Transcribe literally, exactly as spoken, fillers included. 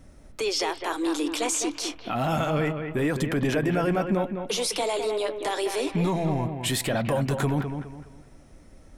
Déjà parmi les classiques. Ah oui, d'ailleurs tu peux déjà démarrer maintenant. Jusqu'à la ligne d'arrivée ? Non, jusqu'à la bande de commande.